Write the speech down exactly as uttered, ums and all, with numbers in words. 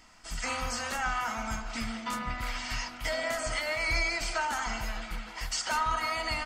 Things that I would do. There's a fire starting in